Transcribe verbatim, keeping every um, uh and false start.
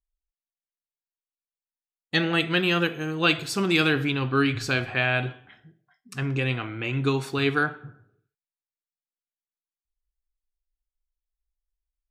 And like many other, like some of the other Vino Barriques I've had, I'm getting a mango flavor.